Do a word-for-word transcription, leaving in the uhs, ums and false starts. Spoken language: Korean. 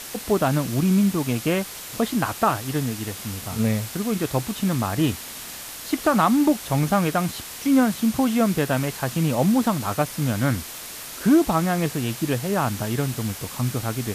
것보다는 우리 민족에게 훨씬 낫다 이런 얘기를 했습니다. 네. 그리고 이제 덧붙이는 말이 십사 남북 정상회담 십 주년 심포지엄 대담에 자신이 업무상 나갔으면은 그 방향에서 얘기를 해야 한다 이런 점을 또 강조하기도